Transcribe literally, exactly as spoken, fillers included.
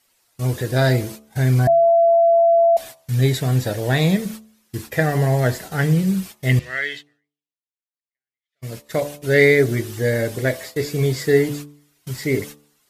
Well, today, homemade, and these ones are lamb with caramelised onion and rosemary. On the top there with the black sesame seeds, you see it.